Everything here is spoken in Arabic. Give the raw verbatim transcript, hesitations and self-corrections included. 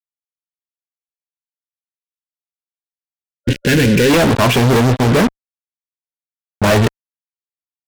السنة الجاية ما تعرفش هنزل الاسم ده؟ عايز